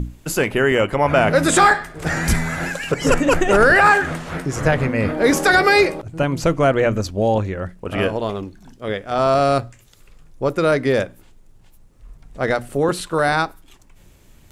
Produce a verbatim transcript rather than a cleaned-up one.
Sink. Here we go. Come on back. It's a shark! He's attacking me. He's stuck on me! I'm so glad we have this wall here. What'd you uh, get? Hold on. Okay. Uh, what did I get? I got four scrap.